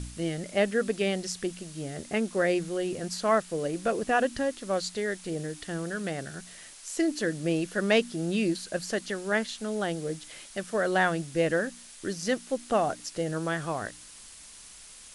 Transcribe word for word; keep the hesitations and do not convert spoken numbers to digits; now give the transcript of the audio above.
Then Edra began to speak again, and gravely and sorrowfully, but without a touch of austerity in her tone or manner, censured me for making use of such irrational language and for allowing bitter, resentful thoughts to enter my heart.